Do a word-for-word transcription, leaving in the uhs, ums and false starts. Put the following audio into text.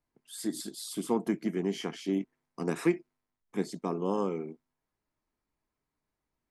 c'est, c'est, ce sont eux qui venaient chercher en Afrique, principalement euh,